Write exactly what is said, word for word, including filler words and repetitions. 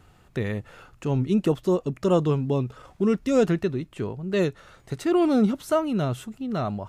때 좀 인기 없어, 없더라도 한번 오늘 뛰어야 될 때도 있죠. 근데 대체로는 협상이나 수기나 뭐